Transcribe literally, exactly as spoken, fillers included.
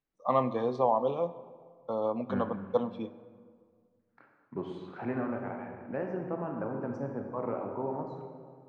انا مجهزها وعاملها. آه، ممكن نبقى امم نتكلم فيها. بص، خليني اقول لك على حاجه. لازم طبعا لو انت مسافر بره او جوه مصر،